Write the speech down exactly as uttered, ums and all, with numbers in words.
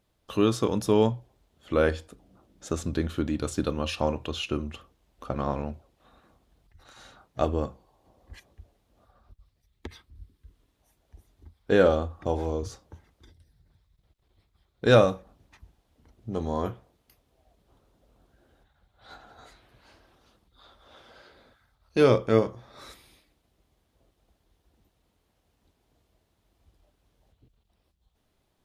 Größe und so. Vielleicht ist das ein Ding für die, dass sie dann mal schauen, ob das stimmt. Keine Ahnung. Aber ja, hau raus. Ja, normal. Ja, ja.